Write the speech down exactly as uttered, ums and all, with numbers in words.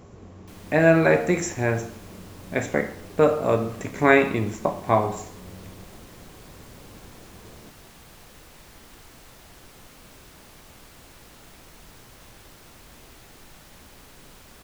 analysts has expected a decline in stockpiles